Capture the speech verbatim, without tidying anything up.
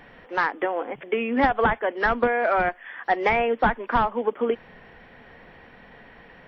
not doing. Do you have like a number or a name so I can call Hoover Police?